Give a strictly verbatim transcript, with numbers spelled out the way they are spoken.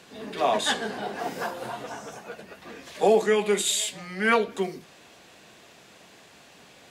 Klaas. Hoogulder smulkom.